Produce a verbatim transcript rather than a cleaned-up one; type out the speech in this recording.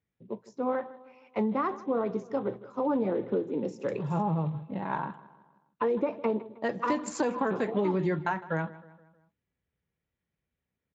bookstore. And that's where I discovered Culinary Cozy Mysteries. Oh, yeah. I mean, they, and it fits I, so perfectly with your background.